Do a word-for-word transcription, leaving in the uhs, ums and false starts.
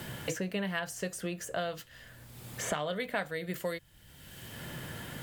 Basically going to have six weeks of solid recovery before you